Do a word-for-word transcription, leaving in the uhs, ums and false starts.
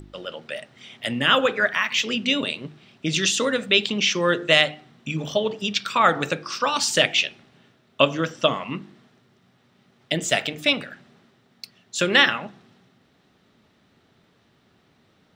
a little bit. And now what you're actually doing is you're sort of making sure that you hold each card with a cross section of your thumb and second finger. So now,